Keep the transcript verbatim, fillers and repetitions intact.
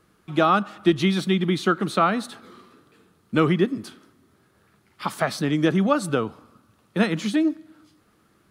God. Did Jesus need to be circumcised? No, he didn't. How fascinating that he was, though. Isn't that interesting?